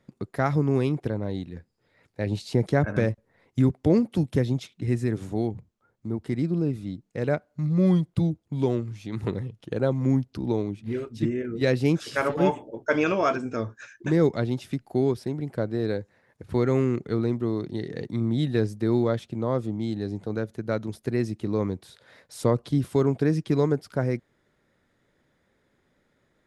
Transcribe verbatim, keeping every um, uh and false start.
O carro não entra na ilha. A gente tinha que ir a Caramba. pé. E o ponto que a gente reservou, meu querido Levi, era muito longe, moleque. Era muito longe. Meu Tipo, e a Deus. gente Ficaram foi. com- caminhando horas, então. Meu, a gente ficou, sem brincadeira, foram, eu lembro, em em milhas, deu acho que nove milhas, então deve ter dado uns treze quilômetros. Só que foram treze quilômetros carregados